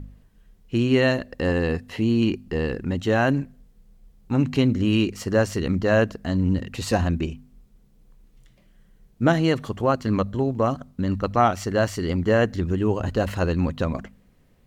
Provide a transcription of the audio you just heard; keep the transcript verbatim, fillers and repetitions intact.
هي في مجال ممكن لسلاسل الإمداد أن تساهم به. ما هي الخطوات المطلوبة من قطاع سلاسل الإمداد لبلوغ أهداف هذا المؤتمر؟